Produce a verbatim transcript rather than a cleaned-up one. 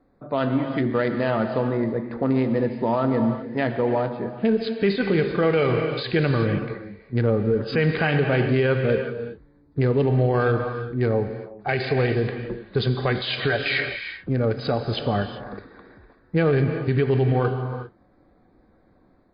Up on YouTube right now. It's only like twenty-eight minutes long, and yeah, go watch it. Yeah, it's basically a proto Skinamarink. You know, the same kind of idea, but you know, a little more, you know, isolated. Doesn't quite stretch, you know, itself as far. You know, and maybe a little more